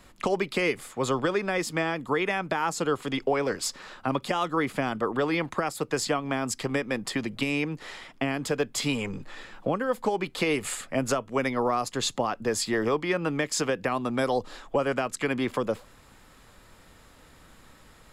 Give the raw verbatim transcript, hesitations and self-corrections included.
Colby Cave was a really nice man, great ambassador for the Oilers. I'm a Calgary fan, but really impressed with this young man's commitment to the game and to the team. I wonder if Colby Cave ends up winning a roster spot this year. He'll be in the mix of it down the middle, whether that's going to be for the